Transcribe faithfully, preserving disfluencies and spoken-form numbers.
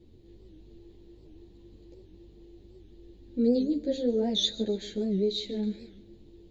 мне не пожелаешь хорошего вечера